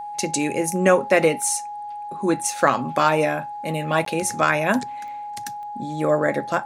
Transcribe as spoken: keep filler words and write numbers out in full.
to do is note that it's who it's from, via, and in my case, via your writer